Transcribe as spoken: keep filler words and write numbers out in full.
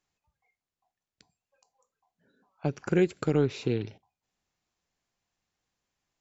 открыть карусель